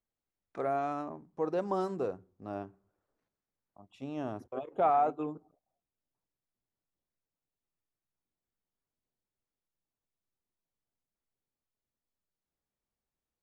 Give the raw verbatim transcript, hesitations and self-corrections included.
pra, por demanda, né? Não tinha supermercado.